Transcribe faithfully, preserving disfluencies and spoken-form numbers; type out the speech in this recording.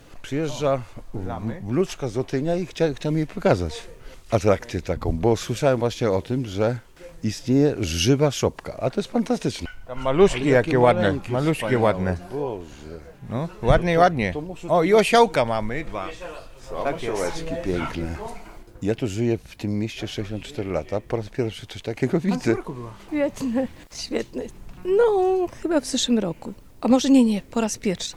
Przyjeżdża wnuczka z Otynia i chcia, chciałem jej pokazać atrakcję taką, bo słyszałem właśnie o tym, że istnieje żywa szopka, a to jest fantastyczne. Tam maluszki jakie, jakie ładne, maluszki wspaniałe. Ładne. Boże. No, ładnie, no to, ładnie. To muszę... O, i osiołka mamy, dwa. Są osiołeczki piękne. Ja tu żyję w tym mieście sześćdziesiąt cztery lata, po raz pierwszy coś takiego widzę. Świetne, świetne. No, chyba w zeszłym roku. A może nie, nie, po raz pierwszy.